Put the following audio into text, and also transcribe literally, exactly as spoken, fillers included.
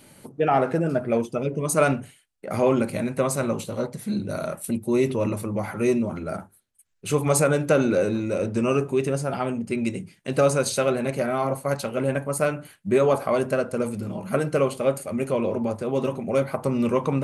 دليل على كده انك لو اشتغلت مثلا، هقول لك يعني انت مثلا لو اشتغلت في ال- في الكويت ولا في البحرين ولا، شوف مثلا انت ال- ال- الدينار الكويتي مثلا عامل ميتين جنيه، انت مثلا تشتغل هناك، يعني انا اعرف واحد شغال هناك مثلا بيقبض حوالي تلات آلاف دينار، هل انت لو اشتغلت في امريكا ولا اوروبا هتقبض رقم قريب حتى من الرقم ده؟